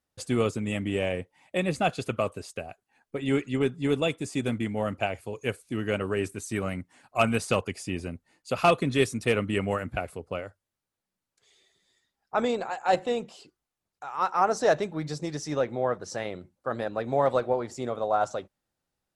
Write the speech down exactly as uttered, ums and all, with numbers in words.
duos in the N B A, and it's not just about the stat, but you you would you would like to see them be more impactful if you were going to raise the ceiling on this Celtics season. So how can Jason Tatum be a more impactful player? I mean, I, I think honestly, I think we just need to see like more of the same from him, like more of like what we've seen over the last like